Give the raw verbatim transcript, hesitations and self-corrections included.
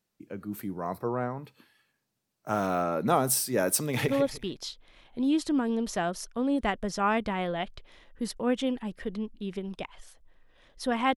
a goofy romp around. Uh, no, it's yeah, it's something. Full I, of speech, and used among themselves only that bizarre dialect whose origin I couldn't even guess. So I had